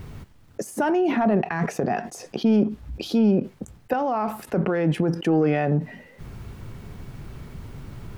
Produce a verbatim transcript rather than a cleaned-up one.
Sonny had an accident. He he fell off the bridge with Julian.